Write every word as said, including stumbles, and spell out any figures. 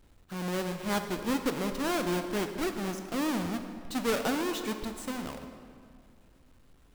I know that half the infant mortality of Great Britain is owing to their unrestricted sale.